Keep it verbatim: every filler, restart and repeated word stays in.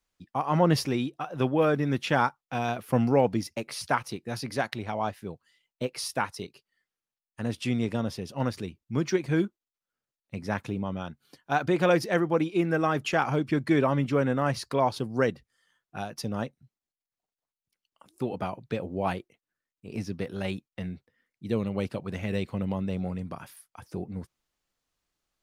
I- I'm honestly, uh, the word in the chat uh, from Rob is ecstatic. That's exactly how I feel. Ecstatic. And as Junior Gunner says, honestly, Mudryk who? Exactly, my man. Uh, big hello to everybody in the live chat. Hope you're good. I'm enjoying a nice glass of red uh, tonight. I thought about a bit of white. It is a bit late and you don't want to wake up with a headache on a Monday morning, but I, I thought North